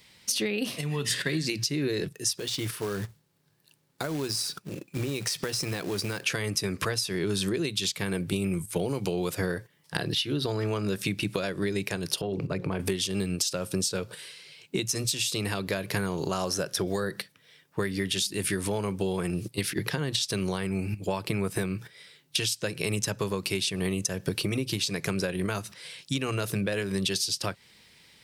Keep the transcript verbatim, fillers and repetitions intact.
history. And what's crazy too, especially for, I was, me expressing that was not trying to impress her. It was really just kind of being vulnerable with her. And she was only one of the few people that really kind of told like my vision and stuff. And so it's interesting how God kind of allows that to work, where you're just, if you're vulnerable and if you're kind of just in line walking with him, just like any type of vocation or any type of communication that comes out of your mouth, you know nothing better than just to talk